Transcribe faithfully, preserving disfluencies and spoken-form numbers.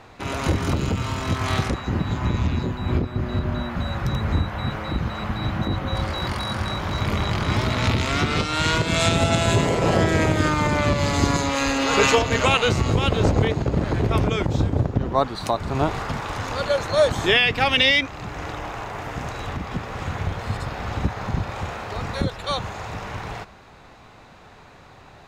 Looks like my rudder's, rudder's bit come loose. Your rudder's fucked, isn't it? Rudder's loose. Yeah, coming in.